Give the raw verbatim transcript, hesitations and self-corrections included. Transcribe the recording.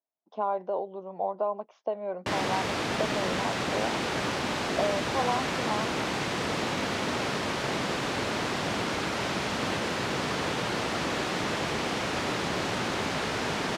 kârda olurum, orada almak istemiyorum, para vermek istemiyorum markaya, eee, falan filan.